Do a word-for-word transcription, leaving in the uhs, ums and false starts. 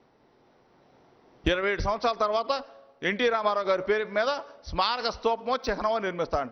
ఎనభై ఏడు సంవత్సరాల తర్వాత ఎన్టీ రామారావు గారి పేరు మీద స్మారక స్తూపమో చిహ్నమో నిర్మిస్తా